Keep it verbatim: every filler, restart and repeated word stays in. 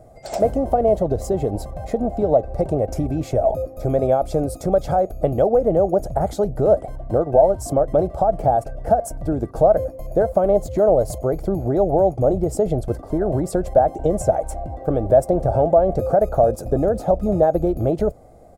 Making financial decisions shouldn't feel like picking a T V show. Too many options, too much hype, and no way to know what's actually good. NerdWallet's Smart Money Podcast cuts through the clutter. Their finance journalists break through real-world money decisions with clear research-backed insights. From investing to home buying to credit cards, the nerds help you navigate major